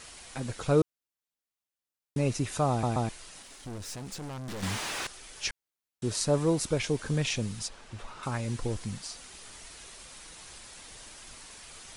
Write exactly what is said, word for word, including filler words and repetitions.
At the close of nineteen eighty-five, he was sent to London with several special commissions of high importance.